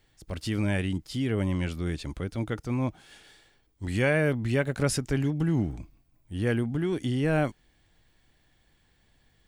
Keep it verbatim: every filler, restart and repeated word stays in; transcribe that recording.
спортивное ориентирование между этим. Поэтому как-то, ну, я, я как раз это люблю. Я люблю, и я...